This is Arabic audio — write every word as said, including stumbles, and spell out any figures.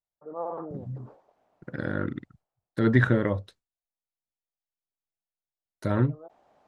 آم، طب دي خيارات. تمام.